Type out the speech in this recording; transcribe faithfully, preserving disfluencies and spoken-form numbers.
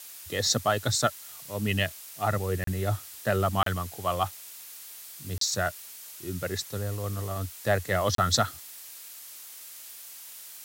oikeassa paikassa omine arvoinen ja tällä maailmankuvalla, missä ympäristöllä ja luonnolla on tärkeä osansa.